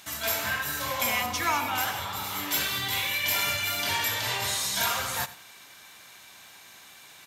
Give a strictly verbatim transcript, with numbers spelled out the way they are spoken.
and drama.